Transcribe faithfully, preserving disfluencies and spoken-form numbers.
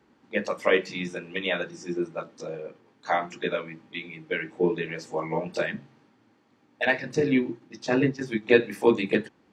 get arthritis and many other diseases that uh, come together with being in very cold areas for a long time. And I can tell you the challenges we get before they get